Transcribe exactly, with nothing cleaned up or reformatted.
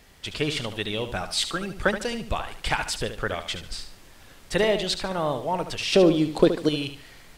Educational video about screen printing by Catspit Productions. Today I just kind of wanted to show you quickly